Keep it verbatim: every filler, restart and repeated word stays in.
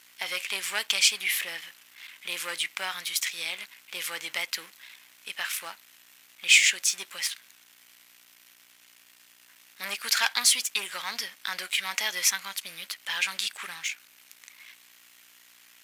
avec les voies cachées du fleuve, les voies du port industriel, les voies des bateaux, et parfois les chuchotis des poissons. On écoutera ensuite Île Grande, un documentaire de cinquante minutes par Jean-Guy Coulanges.